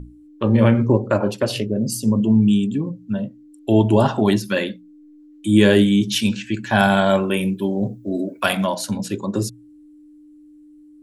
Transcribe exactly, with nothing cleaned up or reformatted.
Então, minha mãe me colocava de castigando em cima do milho, né? Ou do arroz, velho. E aí tinha que ficar lendo o Pai Nosso não sei quantas